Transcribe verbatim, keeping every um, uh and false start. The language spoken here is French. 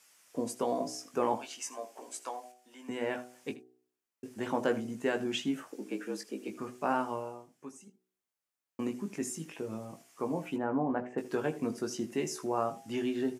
constance, dans l'enrichissement constant, linéaire, et des rentabilités à deux chiffres, ou quelque chose qui est quelque part euh, possible. On écoute les cycles, euh, comment finalement on accepterait que notre société soit dirigée